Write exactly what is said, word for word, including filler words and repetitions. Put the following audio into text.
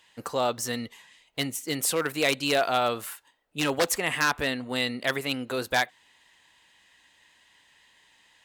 clubs and and and sort of the idea of, you know, what's going to happen when everything goes back